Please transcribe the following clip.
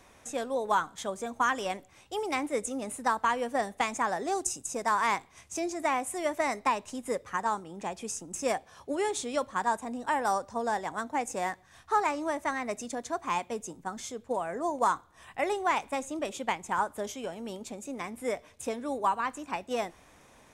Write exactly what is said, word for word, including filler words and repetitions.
窃落网，首先花莲一名男子今年四到八月份犯下了六起窃盗案，先是在四月份带梯子爬到民宅去行窃，五月时又爬到餐厅二楼偷了两万块钱，后来因为犯案的机车车牌被警方识破而落网。而另外在新北市板桥，则是有一名陈姓男子潜入娃娃机台店。